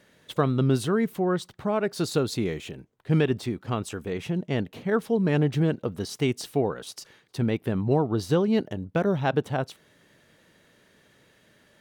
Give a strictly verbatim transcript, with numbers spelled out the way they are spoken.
From the Missouri Forest Products Association, committed to conservation and careful management of the state's forests to make them more resilient and better habitats.